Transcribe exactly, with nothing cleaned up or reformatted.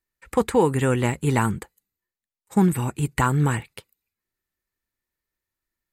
på tågrulle i land. Hon var i Danmark.